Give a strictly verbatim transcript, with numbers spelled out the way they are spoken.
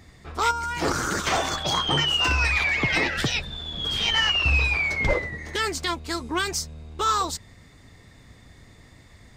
Guns don't kill grunts. Balls.